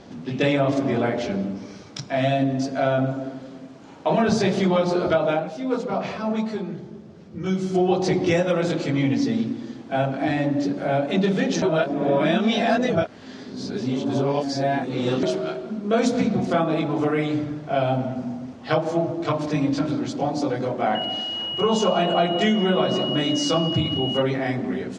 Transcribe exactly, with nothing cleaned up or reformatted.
the day after the election. And um, I wanted to say a few words about that, a few words about how we can move forward together as a community um, and uh, individually. Most people found the email very um, helpful, comforting in terms of the response that I got back. But also, I, I do realize it made some people very angry at